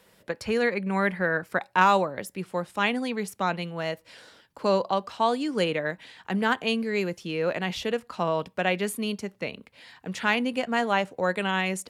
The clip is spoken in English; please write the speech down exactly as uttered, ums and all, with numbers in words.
But Taylor ignored her for hours before finally responding with, quote, "I'll call you later. I'm not angry with you and I should have called, but I just need to think. I'm trying to get my life organized.